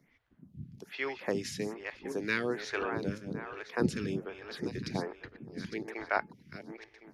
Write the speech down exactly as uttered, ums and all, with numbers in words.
The fuel casing is a narrow cylinder cantilever to the tank, sweeping back